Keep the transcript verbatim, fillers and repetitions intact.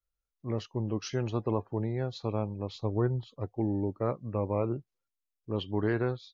Les conduccions de telefonia seran les següents a col·locar davall les voreres